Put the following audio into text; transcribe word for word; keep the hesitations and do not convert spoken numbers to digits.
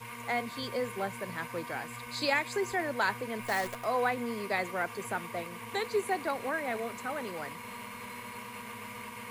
and he is less than halfway dressed. She actually started laughing and says, "Oh, I knew you guys were up to something." Then she said, "Don't worry, I won't tell anyone."